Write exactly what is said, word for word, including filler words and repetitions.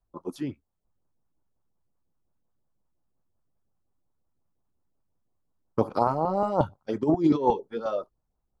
너지? 아, 아니, 너무 이거 내가